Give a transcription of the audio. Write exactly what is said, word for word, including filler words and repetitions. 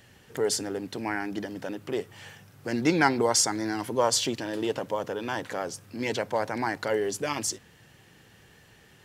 personnel them tomorrow and give them it on the play. When Ding Dong do a song, I forgot a street on the later part of the night because major part of my career is dancing.